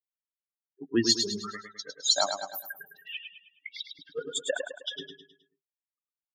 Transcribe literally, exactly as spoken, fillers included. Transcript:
The wisdom cricket of South Africa closed down too.